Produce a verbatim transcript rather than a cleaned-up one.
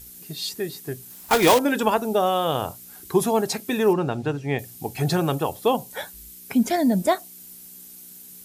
이렇게 시들시들. 아, 연애를 좀 하든가. 도서관에 책 빌리러 오는 남자들 중에 뭐 괜찮은 남자 없어? 괜찮은 남자?